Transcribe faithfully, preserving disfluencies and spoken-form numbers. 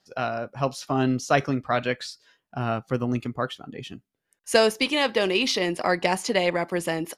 uh, helps fund cycling projects uh, for the Lincoln Parks Foundation. So speaking of donations, our guest today represents